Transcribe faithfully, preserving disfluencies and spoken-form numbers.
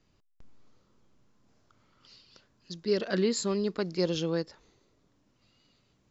сбер алису он не поддерживает